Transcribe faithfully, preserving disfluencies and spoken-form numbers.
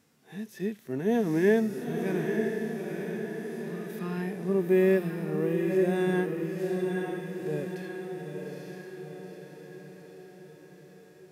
That's it for now, man. I gotta modify it a little bit. I gotta raise that.